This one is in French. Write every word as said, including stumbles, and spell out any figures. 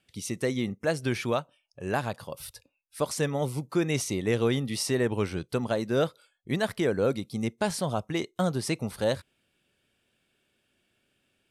qui s'est taillé une place de choix, Lara Croft. Forcément, vous connaissez l'héroïne du célèbre jeu Tomb Raider, une archéologue qui n'est pas sans rappeler un de ses confrères,